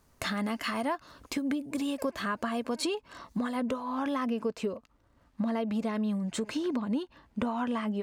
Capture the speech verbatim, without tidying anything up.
खाना खाएर त्यो बिग्रिएको थाहा पाएपछि मलाई डर लागेको थियो। मलाई बिरामी हुन्छु कि भनी डर लाग्यो।